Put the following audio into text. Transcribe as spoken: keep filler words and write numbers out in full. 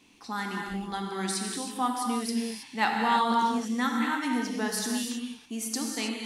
Climbing pool numbers, he told Fox News that while he's not having his best week, he still thinks